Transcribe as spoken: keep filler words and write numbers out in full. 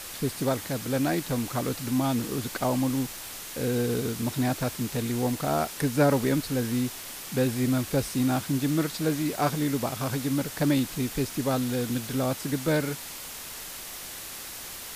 ፌስቲቫል ከብለናይ ቶም ካልኦት ድማ ዝቃወሙሉ ምክንያታት እንተልይዎም ካ ክዛረቡ እዮም ስለዚ በዚ መንፈስ ኢና ክንጅምር ስለዚ ኣኽሊሉ ባእኻ ክንጅምር ከመይቲ ፌስቲቫል ምድላዋት ዝግበር